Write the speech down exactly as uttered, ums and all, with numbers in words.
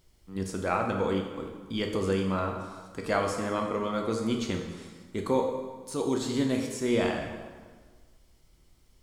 něco dát, nebo je to zajímá, tak já vlastně nemám problém jako s ničím. Jako, co určitě nechci je,